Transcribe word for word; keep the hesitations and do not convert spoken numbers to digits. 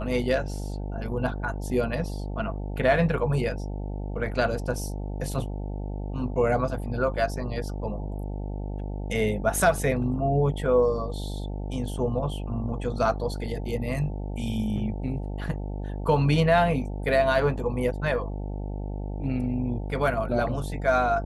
con ellas algunas canciones, bueno, crear entre comillas, porque claro, estas, estos mm, programas al final lo que hacen es como eh, basarse en muchos insumos, muchos datos que ya tienen y Ujú. combinan y crean algo entre comillas nuevo. Mm, Que bueno, la claro. música